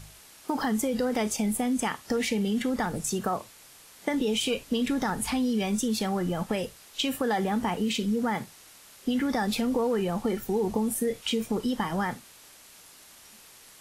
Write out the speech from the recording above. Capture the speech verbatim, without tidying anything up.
募款最多的前三家都是民主党的机构，分别是民主党参议员竞选委员会支付了两百一十一万，民主党全国委员会服务公司支付一百万。